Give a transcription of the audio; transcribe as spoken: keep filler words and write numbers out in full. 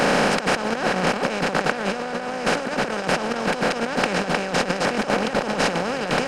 esta fauna, eh, porque claro, yo hablaba de flora, pero la fauna autóctona, que es la que os he descrito, mira cómo se mueve la tierra.